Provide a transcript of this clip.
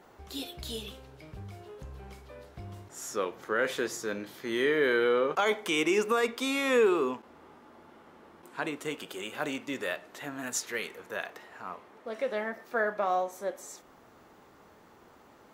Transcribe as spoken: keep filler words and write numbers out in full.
Get it, kitty. So precious and few. Our kitty's like you. How do you take it, kitty? How do you do that? Ten minutes straight of that. How? Look at their fur balls. It's